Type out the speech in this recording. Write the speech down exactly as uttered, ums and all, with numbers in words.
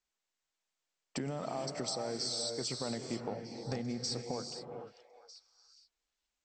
Do not ostracize schizophrenic people. They need support.